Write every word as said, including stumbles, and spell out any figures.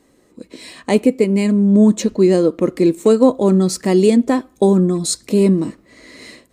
Hay que tener mucho cuidado porque el fuego o nos calienta o nos quema.